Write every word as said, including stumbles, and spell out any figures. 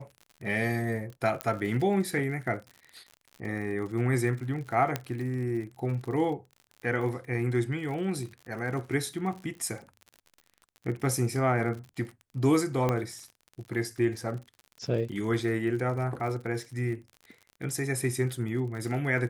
É, tá, tá bem bom isso aí, né, cara? É, eu vi um exemplo de um cara que ele comprou, era, o- é, em dois mil e onze, ela era o preço de uma pizza. Então, tipo assim, sei lá, era tipo doze dólares o preço dele, sabe? Sei. E hoje aí ele tá na casa, parece que de, eu não sei se é seiscentos mil, mas é uma moeda